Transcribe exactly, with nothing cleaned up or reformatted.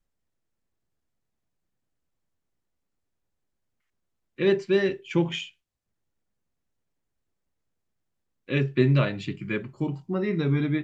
Evet ve çok evet, benim de aynı şekilde. Bu korkutma değil de böyle bir